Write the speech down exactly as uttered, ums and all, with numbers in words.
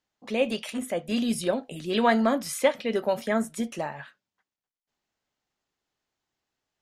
complet décrit sa désillusion et l'éloignement du cercle de confiance d'Hitler.